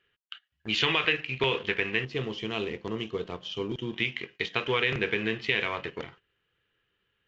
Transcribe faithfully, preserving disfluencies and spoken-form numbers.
Gizon batekiko dependentzia emozional, ekonomiko eta absolututik estatuaren dependentzia erabatekora.